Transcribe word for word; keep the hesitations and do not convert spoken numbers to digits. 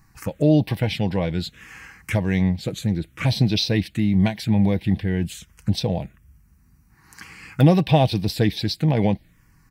for all professional drivers, covering such things as passenger safety, maximum working periods, and so on. Another part of the SAFE system I want